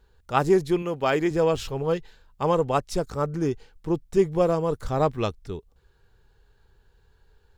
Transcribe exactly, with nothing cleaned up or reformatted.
কাজের জন্য বাইরে যাওয়ার সময় আমার বাচ্চা কাঁদলে প্রত্যেকবার আমার খারাপ লাগত।